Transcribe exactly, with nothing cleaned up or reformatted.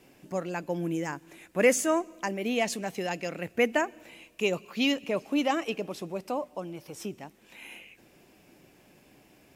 por la comunidad. Por eso, Almería es una ciudad que os respeta, que os, que os cuida y que, por supuesto, os necesita.